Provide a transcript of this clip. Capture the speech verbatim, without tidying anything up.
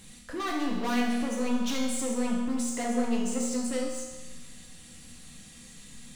Come on, you wine-fizzling, gin-sizzling, boost-guzzling existences.